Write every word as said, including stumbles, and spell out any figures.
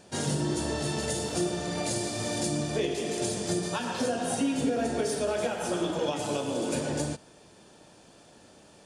Vedi, anche la zingara e questo ragazzo hanno trovato l'amore.